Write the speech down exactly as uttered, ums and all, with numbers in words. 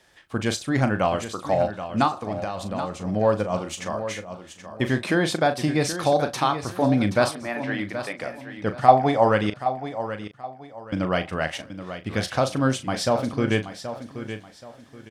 for just three hundred dollars per call, not the one thousand dollars or more that others charge. If you're curious about Tegas, call the top performing investment manager you can think of. They're probably already probably already probably already in the right direction because customers, myself included, myself included, myself included